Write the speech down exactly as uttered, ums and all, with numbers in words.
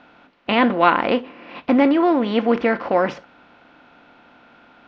and why, and then you will leave with your course